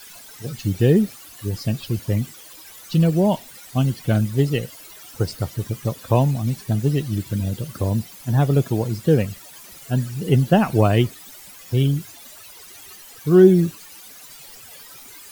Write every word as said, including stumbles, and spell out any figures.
What do you do? You essentially think, do you know what? I need to go and visit chris dufflett dot com, I need to go and visit youpreneur dot com and have a look at what he's doing. And in that way, he, through